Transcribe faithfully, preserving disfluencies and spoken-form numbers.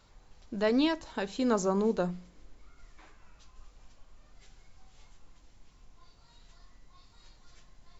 да нет афина зануда